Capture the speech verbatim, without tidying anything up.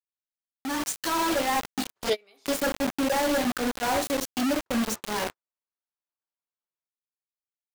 Más era que su cultura había encontrado su estilo con nuestra arte.